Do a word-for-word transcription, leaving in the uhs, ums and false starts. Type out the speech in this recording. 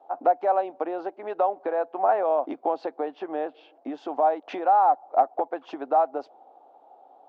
daquela empresa que me dá um crédito maior. E, consequentemente, isso vai tirar a competitividade das